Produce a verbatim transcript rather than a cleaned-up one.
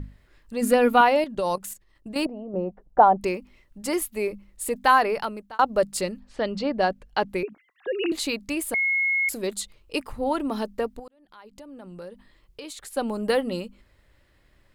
reservoir dogs ਦੇ remake ਕਾਂਟੇ, ਜਿਸ ਦੇ ਸਿਤਾਰੇ ਅਮਿਤਾਭ ਬੱਚਨ, ਸੰਜੇ ਦੱਤ ਅਤੇ ਸੁਨੀਲ ਸ਼ੈੱਟੀ ਸਨ, ਉਸ ਵਿੱਚ ਇੱਕ ਹੋਰ ਮਹੱਤਵਪੂਰਨ ਆਈਟਮ ਨੰਬਰ ਇਸ਼ਕ ਸਮੁੰਦਰ ਨੇ